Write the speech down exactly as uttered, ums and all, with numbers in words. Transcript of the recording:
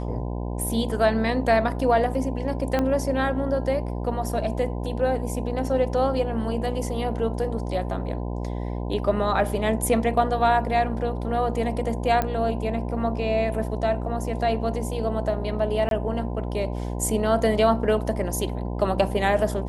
Sí, totalmente. Además que igual las disciplinas que están relacionadas al mundo tech, como so- este tipo de disciplinas sobre todo, vienen muy del diseño de producto industrial también. Y como al final siempre cuando vas a crear un producto nuevo tienes que testearlo y tienes como que refutar como ciertas hipótesis y como también validar algunas porque si no tendríamos productos que no sirven. Como que al final el resultado